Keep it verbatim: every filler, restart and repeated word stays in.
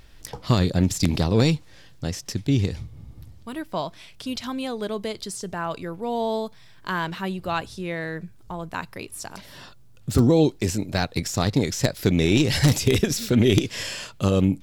Hi, I'm Stephen Galloway. Nice to be here. Wonderful. Can you tell me a little bit just about your role, um, how you got here, all of that great stuff? The role isn't that exciting, except for me. It is for me. Um,